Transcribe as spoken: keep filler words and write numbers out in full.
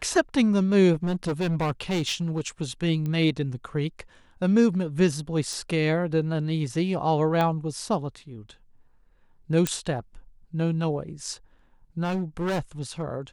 Accepting the movement of embarkation which was being made in the creek, a movement visibly scared and uneasy, all around was solitude. No step, no noise, no breath was heard,